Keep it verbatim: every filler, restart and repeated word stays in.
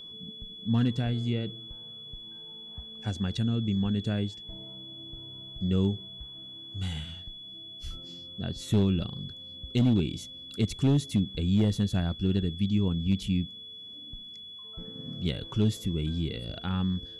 monetized yet? Has my channel been monetized? No. Man, that's so long. Anyways, it's close to a year since I uploaded a video on YouTube. Yeah, close to a year. Um